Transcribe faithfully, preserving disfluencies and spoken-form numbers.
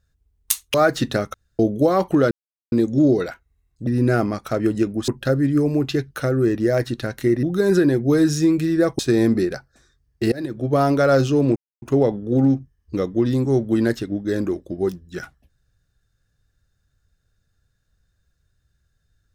gwa kitaka ogwakula ne guwola lirina amakabyo gye gusa ku ttabi ly'omuti ekkalu erya kitaka eri gugenze ne gwezingirira ku sembera era ne gubangalaza omutwe waggulu nga gulinga ogulina kye gugenda okubojja.